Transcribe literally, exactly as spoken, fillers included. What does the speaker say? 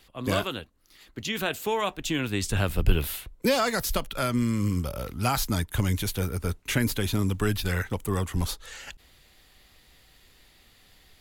I'm yeah. loving it. But you've had four opportunities to have a bit of... Yeah, I got stopped um, uh, last night coming just at the train station on the bridge there up the road from us.